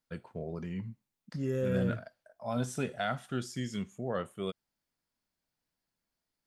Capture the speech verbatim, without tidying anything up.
like quality. Yeah. And then honestly, after season four, I feel like